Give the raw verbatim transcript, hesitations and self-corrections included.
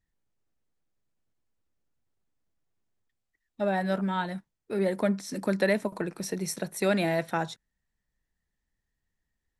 Vabbè, è normale. Poi via, Col, col telefono, con le- queste distrazioni è facile.